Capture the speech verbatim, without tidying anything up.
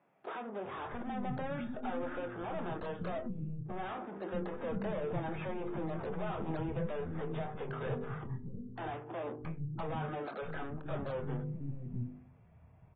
Probably half of my members are referred from other members, but now since the group is so big, and I'm sure you've seen this as well, you know, you get those suggested groups, and I think a lot of my members come from those